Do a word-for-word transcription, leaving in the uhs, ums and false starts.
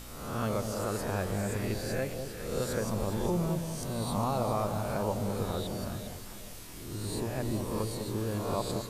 Oh mein Gott, das ist alles gehalten. Also geht es rechts, das wäre jetzt noch was oben. Das ist normal, aber nach drei Wochen muss es alles gut sein. So happy, du wolltest so den Lauf.